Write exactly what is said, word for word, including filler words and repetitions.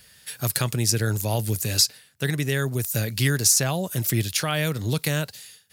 of companies that are involved with this. They're going to be there with uh, gear to sell and for you to try out and look at.